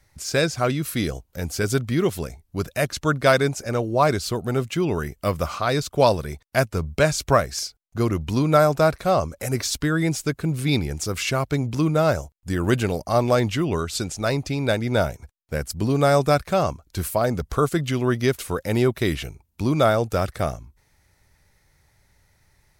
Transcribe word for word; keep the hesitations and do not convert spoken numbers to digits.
says how you feel and says it beautifully with expert guidance and a wide assortment of jewelry of the highest quality at the best price. Go to Blue Nile dot com and experience the convenience of shopping Blue Nile, the original online jeweler since nineteen ninety-nine. That's Blue Nile dot com to find the perfect jewelry gift for any occasion. Blue Nile dot com.